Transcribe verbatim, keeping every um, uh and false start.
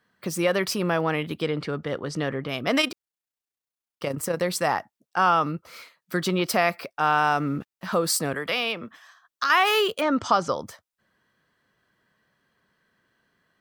because the other team I wanted to get into a bit was Notre Dame, and they do. Again, so there's that. Um, Virginia Tech um, hosts Notre Dame. I am puzzled.